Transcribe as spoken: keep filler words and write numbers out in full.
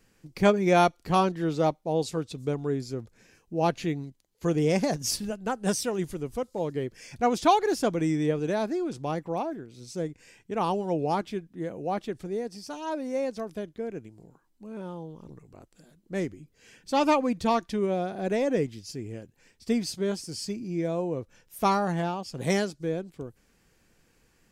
coming up conjures up all sorts of memories of watching for the ads, not necessarily for the football game. And I was talking to somebody the other day, I think it was Mike Rogers, and saying, you know, I want to watch it, you know, watch it for the ads. He said, ah, the ads aren't that good anymore. Well, I don't know about that. Maybe. So I thought we'd talk to a, an ad agency head. Steve Smith's the C E O of Firehouse and has been for